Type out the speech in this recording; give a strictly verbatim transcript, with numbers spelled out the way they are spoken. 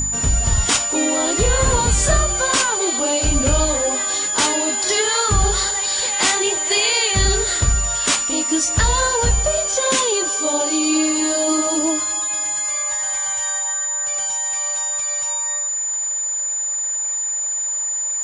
While you are so far away, no, I would do anything, because I would be dying for you.